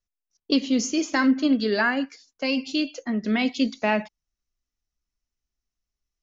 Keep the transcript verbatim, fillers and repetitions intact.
If you see something you like, take it and make it better.